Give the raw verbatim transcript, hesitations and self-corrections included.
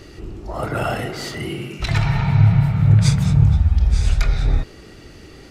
What I see